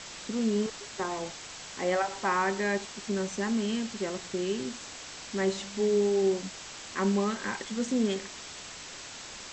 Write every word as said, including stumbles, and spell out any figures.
construindo e tal. Aí ela paga, tipo, o financiamento que ela fez, mas, tipo, a mãe, tipo assim,